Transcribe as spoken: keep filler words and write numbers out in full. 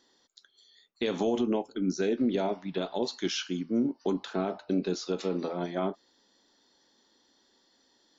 Er wurde noch im selben Jahr wieder ausgeschrieben und trat in des Referendariats.